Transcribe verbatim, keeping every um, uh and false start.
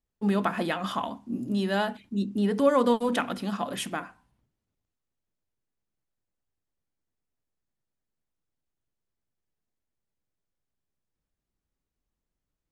没有把它养好。你的你你的多肉都长得挺好的，是吧？